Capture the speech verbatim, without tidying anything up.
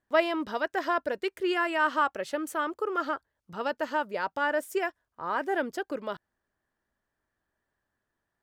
वयं भवतः प्रतिक्रियायाः प्रशंसां कुर्मः, भवतः व्यापारस्य आदरं च कुर्मः।